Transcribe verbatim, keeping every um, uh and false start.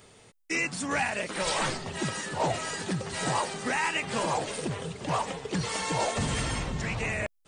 It's radical. Radical. Drink it.